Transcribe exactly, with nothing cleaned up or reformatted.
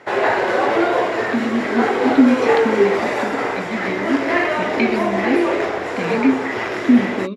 automatiquement les photos et vidéos par Elon Musk, tag, tout le corps.